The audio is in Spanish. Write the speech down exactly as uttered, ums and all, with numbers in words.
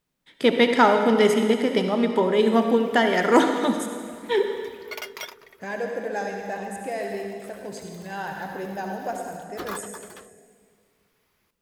Qué pecado con decirle que tengo a mi pobre hijo a punta de arroz. Claro, pero la ventaja es que a él le gusta cocinar. Aprendamos bastante recetas.